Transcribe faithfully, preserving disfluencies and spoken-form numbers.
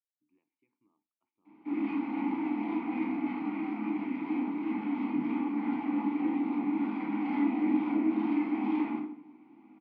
Для всех нас основным...